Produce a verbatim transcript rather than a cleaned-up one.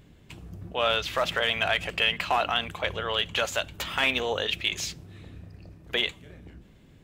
was frustrating that I kept getting caught on quite literally just that tiny little edge piece. But yeah,